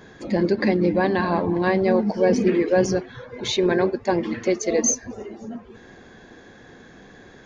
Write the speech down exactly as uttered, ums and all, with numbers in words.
zitandukanye banahawe umwanya wo kubaza ibibazo, gushima no gutanga ibitekerezo.